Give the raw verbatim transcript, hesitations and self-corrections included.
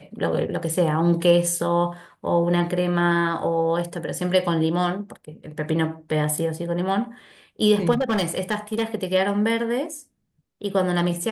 lo, lo que sea, un queso o una crema o esto, pero siempre con limón, porque el pepino pega sí o sí con limón. Y después le Sí. pones estas tiras que te quedaron verdes y cuando la mixeás